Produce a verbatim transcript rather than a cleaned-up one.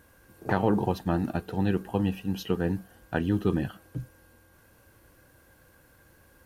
Karol Grossman a tourné le premier film slovène à Ljutomer.